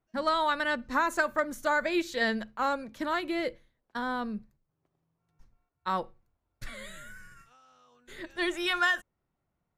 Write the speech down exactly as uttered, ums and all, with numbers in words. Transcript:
Hello, I'm gonna pass out from starvation. Um, can I get, um... Oh. Oh no. There's E M S.